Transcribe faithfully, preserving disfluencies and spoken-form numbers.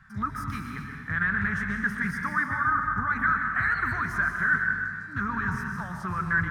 Luke Ski, an animation industry storyboarder, writer, and voice actor, who is also a nerdy